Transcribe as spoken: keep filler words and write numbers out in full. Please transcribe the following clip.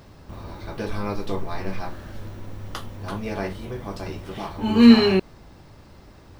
ครับเดี๋ยวทางเราจะจดไว้นะครับแล้วมีอะไรที่ไม่พอใจอีกหรือเปล่า